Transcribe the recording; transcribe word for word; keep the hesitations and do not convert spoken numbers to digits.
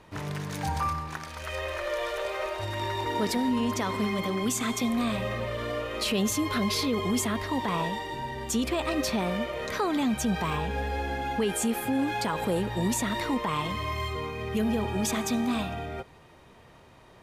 我终于找回我的无瑕真爱，全新庞氏无瑕透白，击退暗沉，透亮净白，为肌肤找回无瑕透白，拥有无瑕真爱。